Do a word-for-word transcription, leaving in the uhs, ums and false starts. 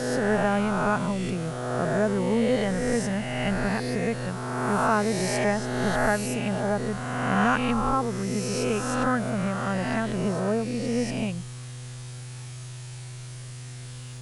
Sir, I am brought home to you, a brother wounded and a prisoner, and perhaps a victim. Your father distressed, his privacy interrupted, and not improbably his estate torn from him on account of his loyalty to his king.